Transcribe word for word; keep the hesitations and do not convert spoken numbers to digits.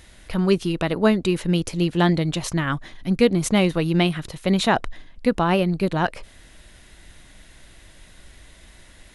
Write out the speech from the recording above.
Come with you, but it won't do for me to leave London just now, and goodness knows where you may have to finish up. Goodbye and good luck.